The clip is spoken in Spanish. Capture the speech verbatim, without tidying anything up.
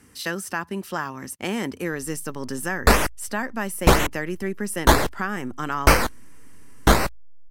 show-stopping flowers, and irresistible desserts. Start by saving thirty-three percent with Prime on all